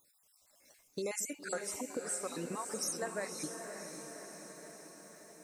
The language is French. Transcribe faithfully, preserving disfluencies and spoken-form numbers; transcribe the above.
Les écoles francophones Maurice Lavallée.